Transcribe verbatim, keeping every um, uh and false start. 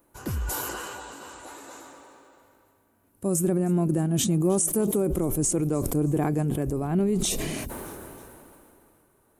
Pozdravljam mog današnjeg gosta, to je profesor doktor Dragan Radovanović.